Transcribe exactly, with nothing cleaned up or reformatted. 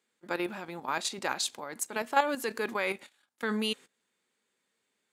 everybody having washy dashboards, but I thought it was a good way for me